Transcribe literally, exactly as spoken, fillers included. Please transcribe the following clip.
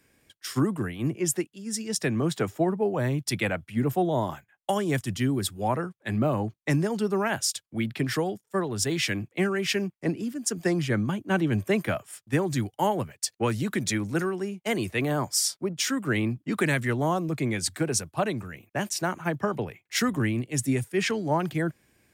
TruGreen is the easiest and most affordable way to get a beautiful lawn. All you have to do is water and mow, and they'll do the rest. Weed control, fertilization, aeration, and even some things you might not even think of. They'll do all of it, while you can do literally anything else. With TruGreen, you can have your lawn looking as good as a putting green. That's not hyperbole. TruGreen is the official lawn care